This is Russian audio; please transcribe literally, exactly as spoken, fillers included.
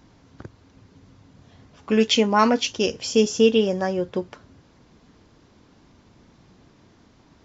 включи мамочки все серии на ютуб